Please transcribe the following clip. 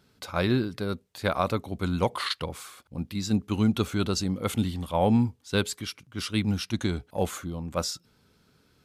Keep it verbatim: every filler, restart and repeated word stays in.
Teil der Theatergruppe Lockstoff. Und die sind berühmt dafür, dass sie im öffentlichen Raum selbst geschriebene Stücke aufführen, was